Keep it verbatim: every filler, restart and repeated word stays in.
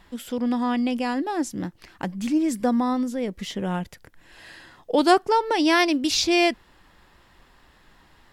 sorunu haline gelmez mi? Diliniz damağınıza yapışır artık. Odaklanma yani bir şeye